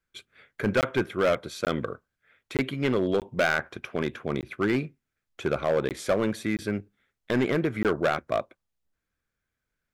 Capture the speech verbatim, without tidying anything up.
conducted throughout December, taking in a look back to twenty twenty-three, to the holiday selling season, and the end-of-year wrap-up.